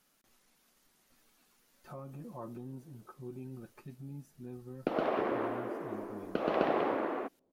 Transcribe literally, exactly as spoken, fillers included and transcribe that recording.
Target organs including the kidneys, liver, lungs and brain.